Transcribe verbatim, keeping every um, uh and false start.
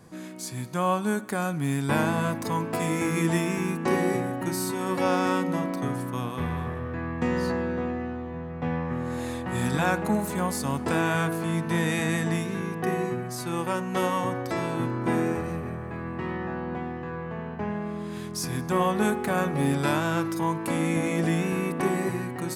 C'est dans le calme et la tranquillité que sera notre force, et la confiance en ta fidélité sera notre paix. C'est dans le calme et la tranquillité